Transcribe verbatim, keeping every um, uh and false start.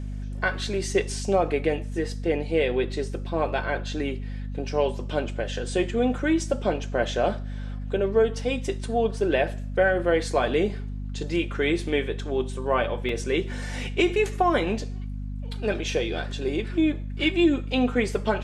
actually sits snug against this pin here, which is the part that actually controls the punch pressure. So to increase the punch pressure, I'm going to rotate it towards the left very very slightly. To decrease, move it towards the right, obviously. If you find, let me show you actually, if you if you increase the punch